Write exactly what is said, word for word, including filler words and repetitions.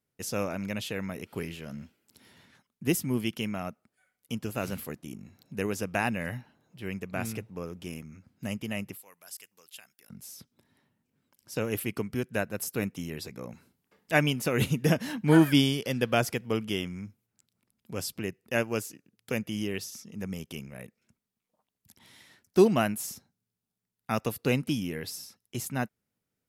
So I'm gonna share my equation. This movie came out in two thousand fourteen. There was a banner during the basketball mm. game, nineteen ninety-four basketball champions. So if we compute that, that's twenty years ago. I mean, sorry, the movie and the basketball game was split. Uh, was twenty years in the making, right? Two months out of twenty years is not